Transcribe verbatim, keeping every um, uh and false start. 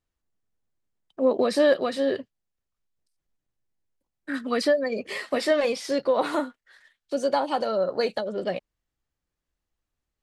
我我是我是我是没我是没试过，不知道它的味道是怎样。